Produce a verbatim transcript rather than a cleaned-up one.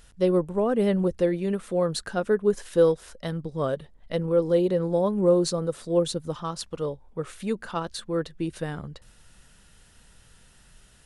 They were brought in with their uniforms covered with filth and blood, and were laid in long rows on the floors of the hospital, where few cots were to be found.